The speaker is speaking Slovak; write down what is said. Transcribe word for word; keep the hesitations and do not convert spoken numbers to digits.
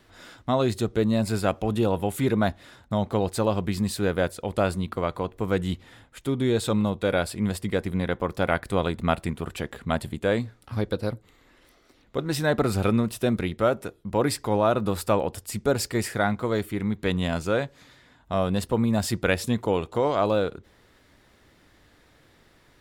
Malo ísť o peniaze za podiel vo firme, no okolo celého biznisu je viac otáznikov ako odpovedí. V štúdiu je so mnou teraz investigatívny reportér Aktualit Martin Turček. Maťo, vitaj. Ahoj, Peter. Poďme si najprv zhrnúť ten prípad. Boris Kollár dostal od cyperskej schránkovej firmy peniaze. Nespomína si presne koľko, ale